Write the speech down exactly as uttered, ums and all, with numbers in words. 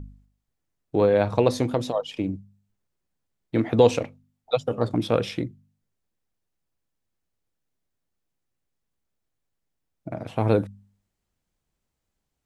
وهخلص يوم خمسة وعشرين. يوم حداشر. حداشر خمسة وعشرين. آه، شهر